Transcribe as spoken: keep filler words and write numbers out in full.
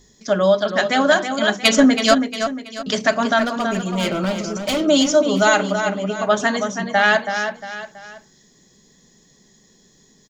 esto, lo otro, las deudas en las que él se metió, metió y que está contando con mi dinero, ¿no? Entonces, él me hizo dudar, porque me dijo, vas a necesitar